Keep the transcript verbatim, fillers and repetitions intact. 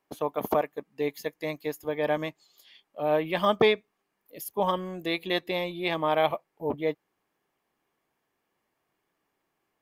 सौ का फ़र्क देख सकते हैं किस्त वगैरह में। यहाँ पे इसको हम देख लेते हैं, ये हमारा हो गया